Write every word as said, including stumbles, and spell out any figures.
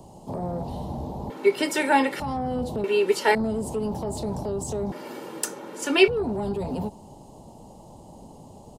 or your kids are going to college, maybe retirement is getting closer and closer. So maybe you're wondering if